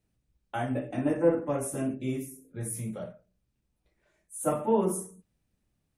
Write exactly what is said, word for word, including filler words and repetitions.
and another person is receiver. Suppose